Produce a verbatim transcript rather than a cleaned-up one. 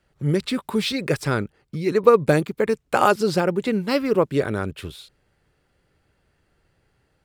مےٚ چھ خوشی گژھان ییٚلہ بہٕ بنٛکہٕ پیٹھٕ تازٕ ضربٕچہِ نوِ رۄپیہ انان چھُس۔